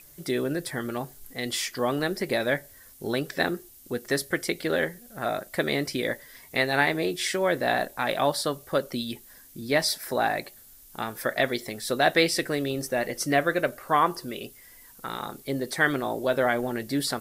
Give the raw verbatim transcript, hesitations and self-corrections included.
do in the terminal and strung them together, linked them with this particular uh, command here, and then I made sure that I also put the yes flag um, for everything. So that basically means that it's never going to prompt me um, in the terminal whether I want to do something